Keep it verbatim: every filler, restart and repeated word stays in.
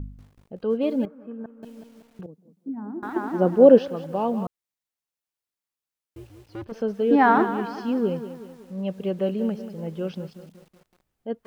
Это уверенность сильно работает. Заборы, шлагбаумы. Это создает иллюзию силы, непреодолимости, надежности. Это